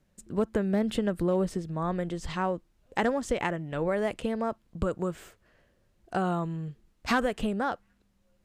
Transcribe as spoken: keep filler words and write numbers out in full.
with the mention of Lois's mom and just how, I don't want to say out of nowhere that came up, but with um how that came up.